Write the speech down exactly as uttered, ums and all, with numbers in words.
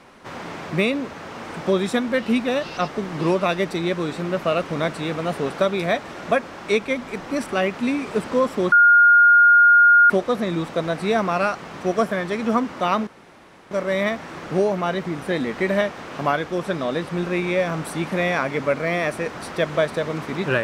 Main position पे ठीक है, आपको ग्रोथ आगे चाहिए, पोजीशन में फ़र्क होना चाहिए, बंदा सोचता भी है, बट एक एक इतनी स्लाइटली उसको सोच फोकस नहीं लूज़ करना चाहिए। हमारा फोकस रहना चाहिए कि जो हम काम कर रहे हैं वो हमारे फील्ड से रिलेटेड है, हमारे को उससे नॉलेज मिल रही है, हम सीख रहे हैं, आगे बढ़ रहे हैं, ऐसे स्टेप बाय स्टेप हम सीरीज